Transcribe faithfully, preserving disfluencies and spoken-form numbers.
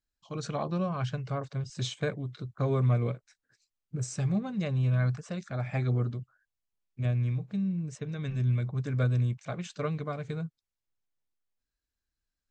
خالص العضلة عشان تعرف تعمل استشفاء وتتطور مع الوقت. بس عموما يعني أنا كنت أسألك على حاجة برضو، يعني ممكن سيبنا من المجهود البدني، بتلعبي شطرنج بقى على كده؟